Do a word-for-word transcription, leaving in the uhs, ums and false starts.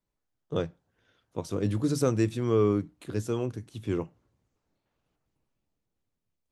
Ouais, forcément. Et du coup, ça, c'est un des films euh, que- récemment que t'as kiffé, genre.